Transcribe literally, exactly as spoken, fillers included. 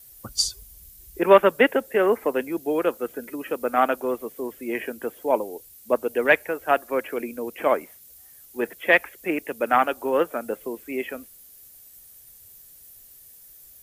It was a bitter pill for the new board of the Saint Lucia Banana Growers Association to swallow, but the directors had virtually no choice, with checks paid to banana growers and associations